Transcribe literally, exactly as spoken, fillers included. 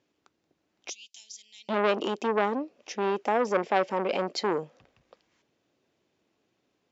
three thousand nine hundred eighty-one, three thousand five hundred two.